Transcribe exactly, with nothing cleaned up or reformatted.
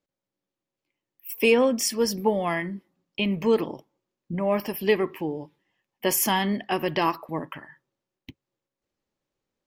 Fields was born in Bootle, north of Liverpool, the son of a dock worker.